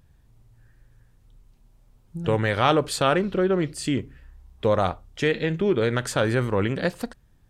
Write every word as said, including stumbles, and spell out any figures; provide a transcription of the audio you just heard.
Ναι. Το μεγάλο ψάρι τρώει το μιτσί. Τώρα, και εν τούτο, να ξαδείς Ευρωλίγκα,